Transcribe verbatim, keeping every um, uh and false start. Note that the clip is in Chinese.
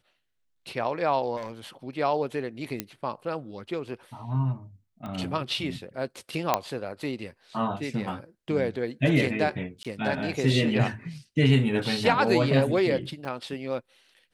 调料啊、胡椒啊这类，你可以放。虽然我就是啊，只放 嗯嗯 cheese，呃，挺好吃的这一点，啊，这一点是吗？对嗯，对，可以可简单以可以，简单，你可以呃呃，谢谢你的，试一下。谢谢你的分享，虾子我我下也我也次去。经常吃，因为